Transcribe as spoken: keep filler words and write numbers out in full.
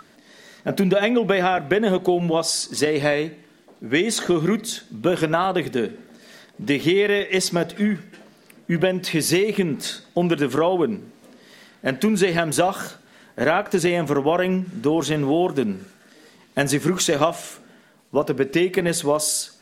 En toen de engel bij haar binnengekomen was, zei hij: wees gegroet, begenadigde. De Heere is met u. U bent gezegend onder de vrouwen. En toen zij hem zag, raakte zij in verwarring door zijn woorden. En zij vroeg zich af wat de betekenis was